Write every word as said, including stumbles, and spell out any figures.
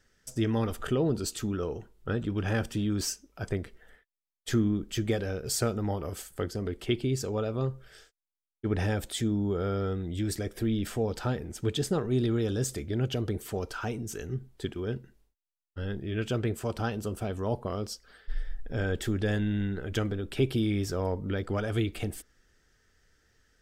the amount of clones is too low, right? You would have to use, I think, to to get a, a certain amount of, for example, Kikis or whatever, you would have to um, use like three, four Titans, which is not really realistic. You're not jumping four Titans in to do it. Right? You're not jumping four Titans on five Raw cards uh, to then jump into Kikis or like whatever you can.